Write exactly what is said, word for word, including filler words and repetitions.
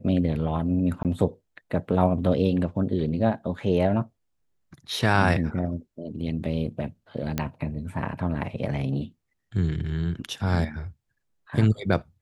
ไม่เดือดร้อนมีความสุขกับเรากับตัวเองกับคนอื่นนี่ก็โอเคแล้วเนาะใช่ไม่ถึงจะครับเรียนไปแบบเออระดับการศึกษาเท่าไหร่อะไรอย่างนี้อืมใช่อืมครับครับยังไงแบบ